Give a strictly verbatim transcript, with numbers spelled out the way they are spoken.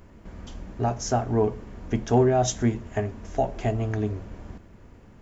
Langsat Road Victoria Street and Fort Canning LINK